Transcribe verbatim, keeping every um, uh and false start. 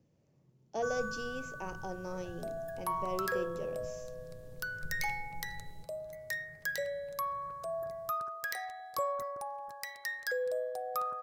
Allergies are annoying and very dangerous.